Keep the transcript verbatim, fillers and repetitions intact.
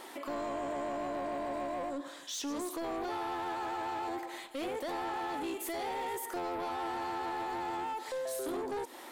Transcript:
Suzkoak eta hitzezkoak.